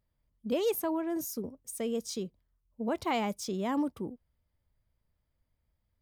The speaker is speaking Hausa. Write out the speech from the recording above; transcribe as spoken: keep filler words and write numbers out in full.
Da ya isa wurinsu sai ya ce, wata ya ce ya mutu.